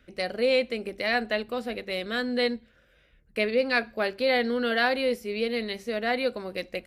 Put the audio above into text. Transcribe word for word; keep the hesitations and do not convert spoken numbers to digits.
que te reten, que te hagan tal cosa, que te demanden, que venga cualquiera en un horario y si viene en ese horario como que te